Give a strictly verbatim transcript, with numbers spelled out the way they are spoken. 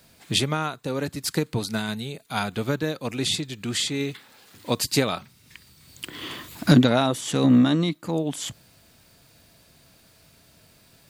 že má teoretické poznání a dovede odlišit duši od těla. There are so many calls